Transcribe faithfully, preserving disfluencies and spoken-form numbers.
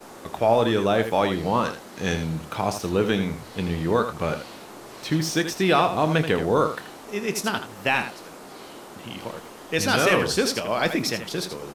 a quality of life all you want and cost of living in New York, but two sixty, I'll, I'll make it work. It, it's not that New York. It's not no. San Francisco. I think San Francisco is